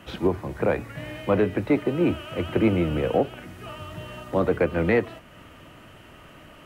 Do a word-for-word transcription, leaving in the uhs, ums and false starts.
hoof van kry. Maar dit beteken nie ek tree nie meer op, want ek het nou net